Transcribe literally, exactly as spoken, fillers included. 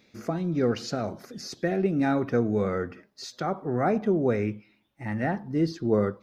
Find yourself spelling out a word, stop right away and add this word